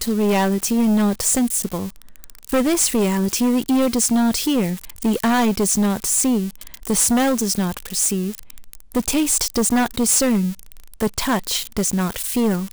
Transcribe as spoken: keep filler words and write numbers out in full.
to reality and not sensible. For this reality the ear does not hear, the eye does not see, the smell does not perceive, the taste does not discern, the touch does not feel.